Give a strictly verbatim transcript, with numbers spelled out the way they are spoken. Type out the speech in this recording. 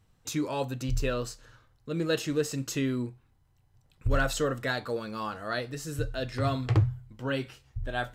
to all the details, let me let you listen to what I've sort of got going on, all right? This is a drum break that I've